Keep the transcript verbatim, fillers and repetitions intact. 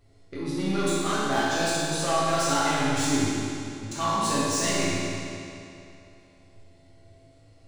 It was Nemo's undigestible sawdust I introduced, and Tom said the same.